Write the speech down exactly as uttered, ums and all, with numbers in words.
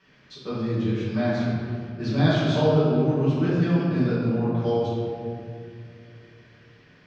of the Egyptian master. His master saw that the Lord was with him and that the Lord caused